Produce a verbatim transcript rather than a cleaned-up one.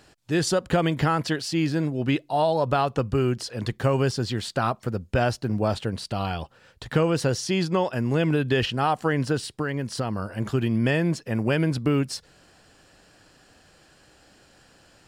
This upcoming concert season will be all about the boots, and Tecovas is your stop for the best in Western style. Tecovas has seasonal and limited edition offerings this spring and summer, including men's and women's boots,